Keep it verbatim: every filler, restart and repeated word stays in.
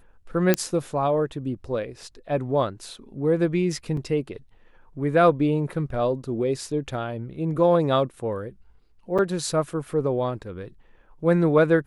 permits the flower to be placed at once where the bees can take it, without being compelled to waste their time in going out for it, or to suffer for the want of it, when the weather